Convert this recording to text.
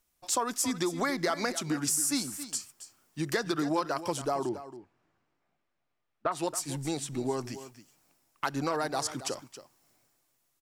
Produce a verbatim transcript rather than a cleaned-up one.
authority the way they are meant to be received, you get the reward that comes with that role. That's what it means to be worthy. I did not write that scripture.